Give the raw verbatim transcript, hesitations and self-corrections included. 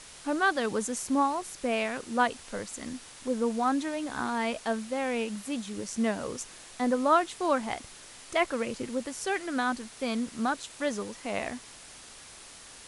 Her mother was a small, spare, light person, with a wandering eye, a very exiguous nose, and a large forehead, decorated with a certain amount of thin, much frizzled hair.